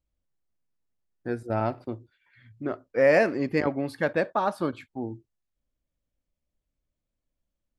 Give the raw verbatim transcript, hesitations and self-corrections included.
Exato. Não, é, e tem alguns que até passam, tipo,